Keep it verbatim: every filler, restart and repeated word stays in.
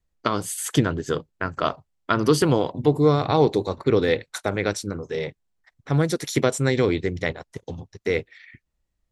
あ、好きなんですよ。なんか、あの、どうしても僕は青とか黒で固めがちなので、たまにちょっと奇抜な色を入れてみたいなって思ってて、